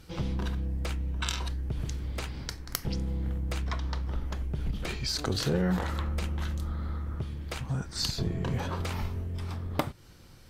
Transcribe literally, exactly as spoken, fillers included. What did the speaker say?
Piece goes there. Let's see.